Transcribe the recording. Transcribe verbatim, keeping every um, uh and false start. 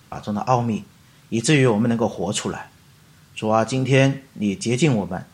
啊中的奥秘，以至于我们能够活出来。主啊，今天你洁净我们，